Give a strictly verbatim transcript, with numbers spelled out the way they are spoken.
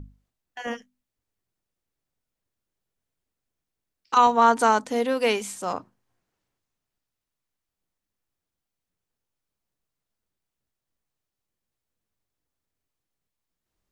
응. 아, 맞아. 대륙에 있어.